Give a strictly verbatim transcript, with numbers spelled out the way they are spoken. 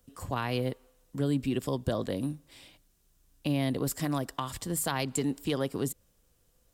quiet, really beautiful building. And it was kind of like off to the side, didn't feel like it was